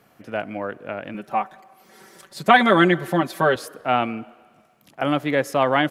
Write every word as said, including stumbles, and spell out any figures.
into that more uh, in the talk. So talking about rendering performance first, um, I don't know if you guys saw Ryan